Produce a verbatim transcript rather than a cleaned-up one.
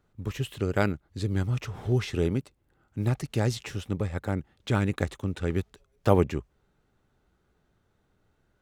بہٕ چھس ترہران ز مےٚ ما چھ ہوش رٲوۍمٕتۍ نتہٕ کیٛاز چھس نہٕ بہٕ ہیکان چانہ کتھِ کُن تھٲوتھ توجہ۔